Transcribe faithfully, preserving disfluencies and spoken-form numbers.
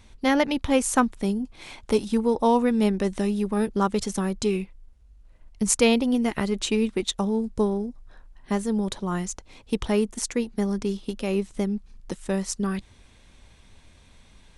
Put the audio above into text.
Now let me play something that you will all remember, though you won't love it as I do. And standing in the attitude which old Bull has immortalized, he played the street melody he gave them the first night.